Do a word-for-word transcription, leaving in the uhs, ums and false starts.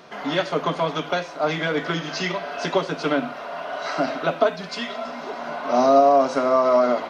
Hier, sur la conférence de presse, arrivé avec l'œil du tigre, c'est quoi cette semaine? La patte du tigre? Ah, ça...